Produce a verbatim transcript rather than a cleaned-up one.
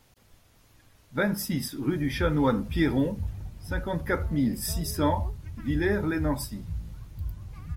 vingt-six rue du Chanoine Pierron, cinquante-quatre mille six cents Villers-lès-Nancy